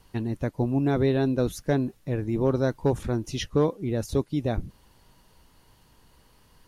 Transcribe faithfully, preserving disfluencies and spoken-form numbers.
eta komuna beran dauzkan erdibordako Frantzisko irazoki da.